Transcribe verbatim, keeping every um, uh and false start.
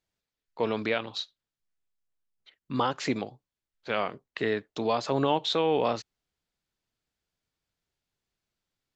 colombianos, máximo. O sea, que tú vas a un Oxxo o vas